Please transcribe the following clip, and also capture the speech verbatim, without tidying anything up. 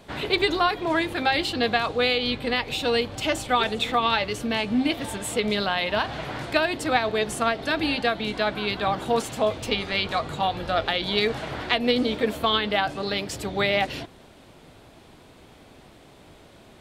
If you'd like more information about where you can actually test ride and try this magnificent simulator, go to our website w w w dot horse talk t v dot com dot a u and then you can find out the links to where